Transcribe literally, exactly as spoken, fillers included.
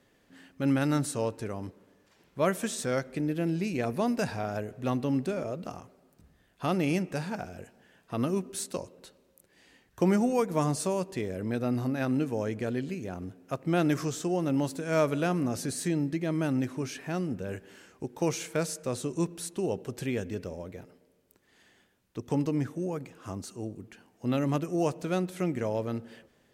Men männen sa till dem: varför söker ni den levande här bland de döda? Han är inte här, han har uppstått. Kom ihåg vad han sa till er medan han ännu var i Galileen, att människosonen måste överlämnas i syndiga människors händer och korsfästas och uppstå på tredje dagen. Då kom de ihåg hans ord, och när de hade återvänt från graven